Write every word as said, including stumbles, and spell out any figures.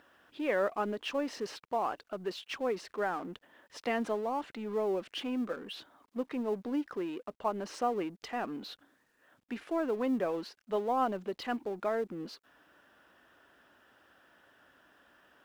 Here, on the choicest spot of this choice ground, stands a lofty row of chambers, looking obliquely upon the sullied Thames. Before the windows, the lawn of the Temple Gardens,